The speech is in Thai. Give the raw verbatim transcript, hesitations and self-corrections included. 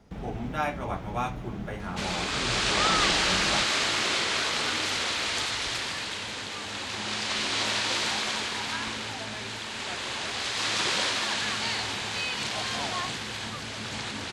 ผมได้ประวัติมาว่าคุณไปหาหมอที่